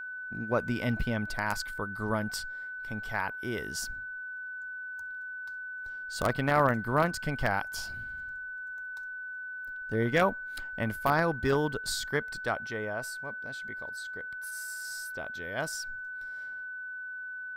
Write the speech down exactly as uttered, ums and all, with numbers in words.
what the N P M task for grunt concat is. So I can now run grunt concat. There you go. And file build script.js. Whoop, that should be called scripts.js.